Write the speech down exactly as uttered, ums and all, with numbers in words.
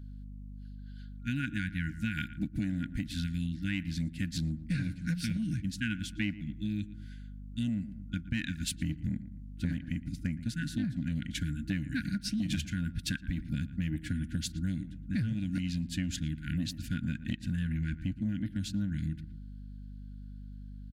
I like the idea of that, but putting like pictures of old ladies and kids and yeah, absolutely. instead of a speed bump, or on a bit of a speed bump to make people think, because that's ultimately what you're trying to do, right? Yeah, absolutely. You're just trying to protect people that are maybe trying to cross the road. There's yeah. no other reason to slow down. It's the fact that it's an area where people might be crossing the road.